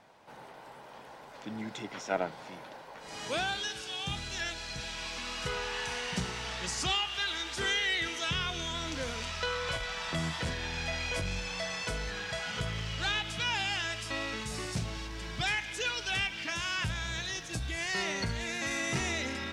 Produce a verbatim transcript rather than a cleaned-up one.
Then you take us out on feet. Well, it's something. It's something in dreams, I wonder. Right back, back to that college again.